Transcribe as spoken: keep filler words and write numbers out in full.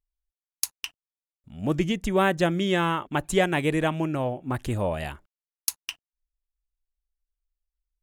Muthigiti wa Jamia matianagirira muno makihoya.